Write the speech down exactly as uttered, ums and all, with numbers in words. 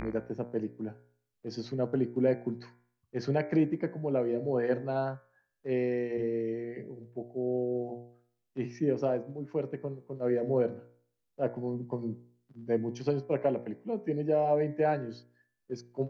mírate esa película. Eso es una película de culto. Es una crítica como la vida moderna, eh, un poco, sí, sí, o sea, es muy fuerte con, con la vida moderna. O sea, como con, de muchos años para acá, la película tiene ya veinte años. Es,